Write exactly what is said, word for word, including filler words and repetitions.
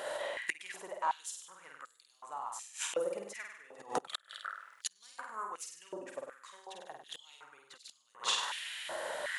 The gifted actress Lilienberg in Alsace was a contemporary of Hildegard, and like her was noted for her culture and wide range of knowledge.